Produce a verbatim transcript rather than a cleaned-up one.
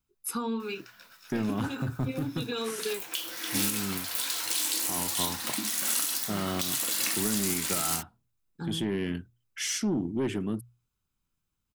聪明，对吗？因为是这样的，对。嗯，好好好。呃，我问你一个啊，就是树为什么